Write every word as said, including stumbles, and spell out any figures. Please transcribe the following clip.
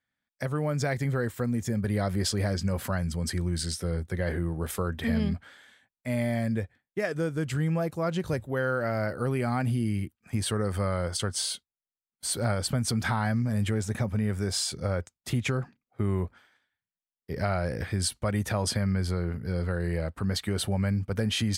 everyone's acting very friendly to him, but he obviously has no friends once he loses the the guy who referred to him. Mm-hmm. And yeah, the the dreamlike logic, like where uh, early on he he sort of uh, starts uh, spends some time and enjoys the company of this uh, teacher who uh, his buddy tells him is a, a very uh, promiscuous woman, but then she's